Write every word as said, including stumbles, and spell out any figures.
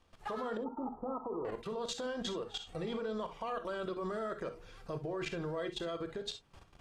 From our nation's capital to Los Angeles, and even in the heartland of America, abortion rights advocates